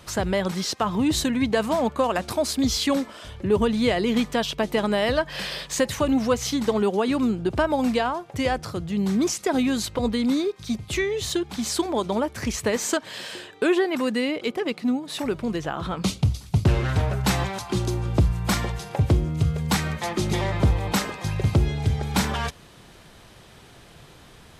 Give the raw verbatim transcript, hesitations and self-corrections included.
Sa mère disparue, celui d'avant encore, la transmission, le relier à l'héritage paternel. Cette fois, nous voici dans le royaume de Pamanga, théâtre d'une mystérieuse pandémie qui tue ceux qui sombrent dans la tristesse. Eugène Ebaudet est avec nous sur le Pont des Arts.